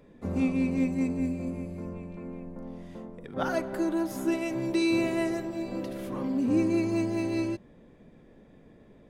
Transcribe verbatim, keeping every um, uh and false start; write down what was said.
If I could have seen the end from here.